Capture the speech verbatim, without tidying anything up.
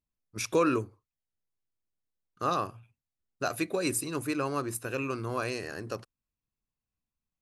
مش كله. اه. لا، في كويسين وفي اللي هما بيستغلوا ان هو ايه، انت